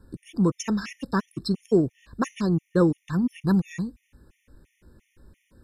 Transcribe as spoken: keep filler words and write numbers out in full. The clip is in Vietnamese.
một trăm hai mươi tám của Chính phủ ban hành đầu tháng năm ngoái.